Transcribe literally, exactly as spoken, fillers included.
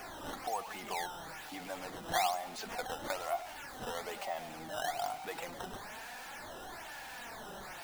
poor people, even them as Italians, et cetera, et cetera, where they can, uh, they can